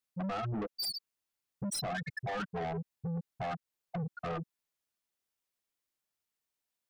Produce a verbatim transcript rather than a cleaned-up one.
The man looks inside the car door in the front of the curb.